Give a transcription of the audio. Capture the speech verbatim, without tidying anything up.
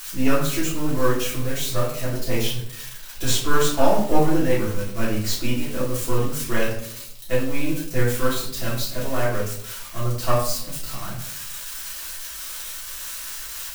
The youngsters will emerge from their snug habitation, disperse all over the neighborhood by the expedient of the floating thread, and weave their first attempts at a labyrinth on the tufts of time.